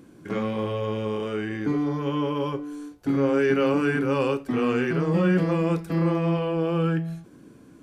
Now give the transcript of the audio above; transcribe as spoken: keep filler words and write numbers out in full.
Tra-ra, tra-ra-ra, tra-ra-ra, tra.